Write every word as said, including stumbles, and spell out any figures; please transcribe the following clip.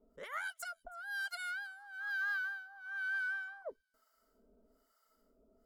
It's a